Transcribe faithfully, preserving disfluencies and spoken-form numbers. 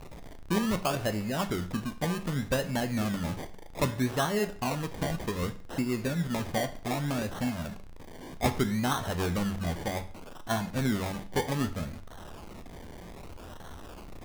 Even if I had wanted to do anything but magnanimous, had desired on the contrary to revenge myself on my assailant, I could not have revenged myself on anyone for anything.